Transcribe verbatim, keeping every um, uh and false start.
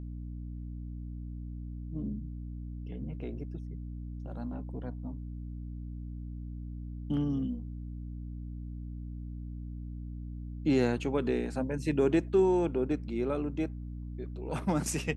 Hmm, kayaknya kayak gitu sih, saran aku Retno. Hmm, iya coba deh, sampai si Dodit tuh, Dodit gila lu Dit, gitu loh masih